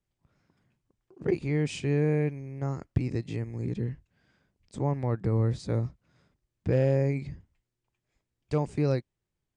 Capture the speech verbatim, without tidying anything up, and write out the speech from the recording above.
Right here should not be the gym leader. It's one more door, so bag. Don't feel like